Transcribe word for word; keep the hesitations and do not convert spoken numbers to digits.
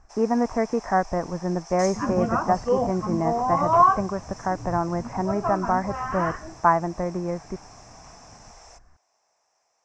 Even the turkey carpet was in the very stage of dusky dinginess that had distinguished the carpet on which Henry Dunbar had stood five and thirty years before.